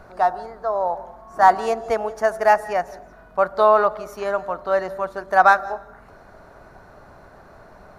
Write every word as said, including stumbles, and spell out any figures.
Cabildo saliente, muchas gracias por todo lo que hicieron, por todo el esfuerzo, el trabajo.